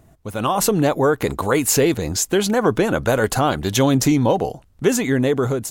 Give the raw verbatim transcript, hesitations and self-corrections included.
With an awesome network and great savings, there's never been a better time to join T-Mobile. Visit your neighborhood's